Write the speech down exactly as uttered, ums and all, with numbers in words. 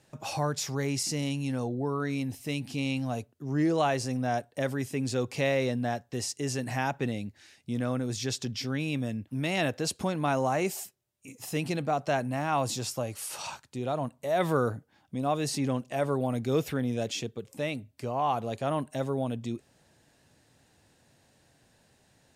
hearts racing, you know, worrying, thinking, like realizing that everything's okay and that this isn't happening, you know, and it was just a dream. And man, at this point in my life, thinking about that now is just like, fuck, dude, I don't ever, I mean, obviously you don't ever want to go through any of that shit, but thank God, like I don't ever want to do